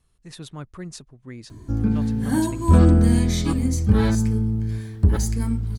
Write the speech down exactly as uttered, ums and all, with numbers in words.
This was my principal reason for not inviting him.